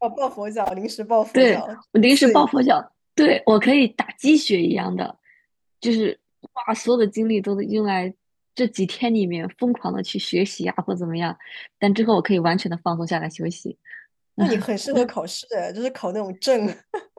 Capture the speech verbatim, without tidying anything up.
哦，抱佛脚，临时抱佛对，脚，我临时刺一下。抱佛脚，对，我可以打鸡血一样的，就是把所有的精力都用来这几天里面疯狂的去学习啊，或怎么样，但之后我可以完全的放松下来休息。那你很适合考试哎，就是考那种证。